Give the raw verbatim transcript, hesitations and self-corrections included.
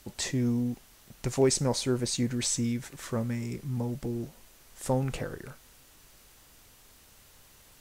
to the voicemail service you'd receive from a mobile phone carrier.